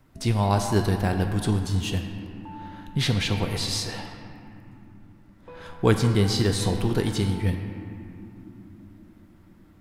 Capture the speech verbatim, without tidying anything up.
金娃娃似的对待忍不住问金轩：“你什么时候回 S 市？”我已经联系了首都的一间医院，